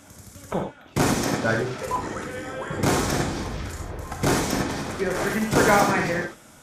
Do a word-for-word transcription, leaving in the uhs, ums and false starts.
Oh. Sorry. You freaking forgot my hair.